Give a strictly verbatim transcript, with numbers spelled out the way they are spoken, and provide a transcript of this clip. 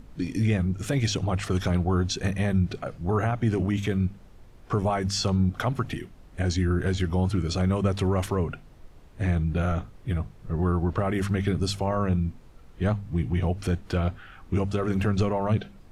again, thank you so much for the kind words, and, and we're happy that we can provide some comfort to you as you're as you're going through this. I know that's a rough road, and uh, you know, we're we're proud of you for making it this far, and yeah, we we hope that uh, we hope that everything turns out all right.